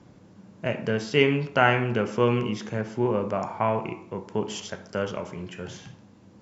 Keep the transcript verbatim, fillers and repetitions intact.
at the same time the firm is careful about how it approach sectors of interest